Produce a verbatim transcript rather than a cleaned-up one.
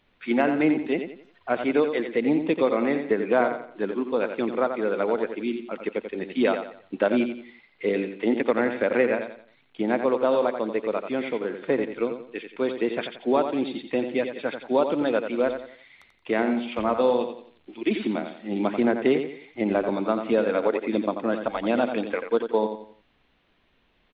finalmente ha sido el teniente coronel del G A R, del Grupo de Acción Rápida de la Guardia Civil, al que pertenecía David, el teniente coronel Ferreras, quien ha colocado la condecoración sobre el féretro después de esas cuatro insistencias, esas cuatro negativas que han sonado durísimas. Imagínate en la comandancia de la Guardia Civil en Pamplona esta mañana frente al cuerpo